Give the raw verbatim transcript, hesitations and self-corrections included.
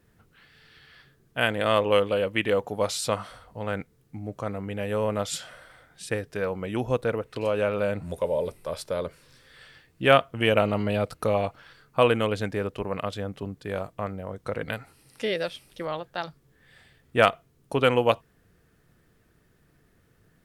Ääniaalloilla ja videokuvassa olen mukana minä Joonas, C T O:mme Juho, tervetuloa jälleen. Mukava olla taas täällä. Ja vieraanamme jatkaa hallinnollisen tietoturvan asiantuntija Anne Oikkarinen. Kiitos, kiva olla täällä. Ja kuten luvat,